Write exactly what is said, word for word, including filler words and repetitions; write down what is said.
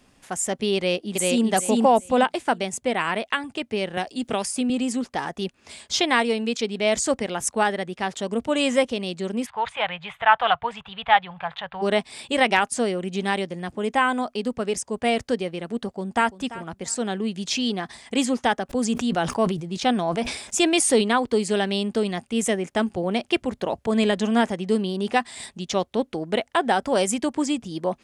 fa sapere il sindaco Coppola e fa ben sperare anche per i prossimi risultati. Scenario invece diverso per la squadra di calcio agropolese che nei giorni scorsi ha registrato la positività di un calciatore. Il ragazzo è originario del napoletano e dopo aver scoperto di aver avuto contatti con una persona a lui vicina risultata positiva al covid diciannove si è messo in autoisolamento in attesa del tampone che purtroppo nella giornata di domenica diciotto ottobre ha dato esito positivo.